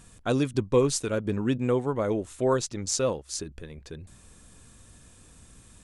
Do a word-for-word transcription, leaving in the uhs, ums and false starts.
"I live to boast that I've been ridden over by Old Forrest himself," said Pennington.